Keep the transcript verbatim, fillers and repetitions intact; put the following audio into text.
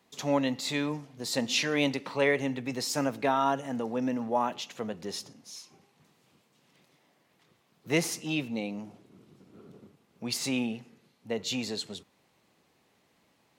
torn in two. The centurion declared him to be the Son of God, and the women watched from a distance. This evening, we see that Jesus was